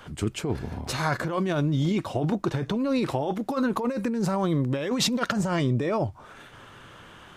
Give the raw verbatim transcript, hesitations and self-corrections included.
좋죠. 자, 그러면 이 거부 대통령이 거부권을 꺼내드는 상황이 매우 심각한 상황인데요.